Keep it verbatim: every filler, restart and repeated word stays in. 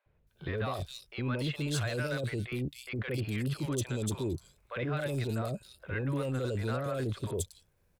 లేదా ఈ మనిషిని హైరాణ పెట్టి ఇక్కడికి ఈడ్చుకు వచ్చినందుకు పరిహారం కింద రెండు వందల దినారాలు ఇచ్చుకో.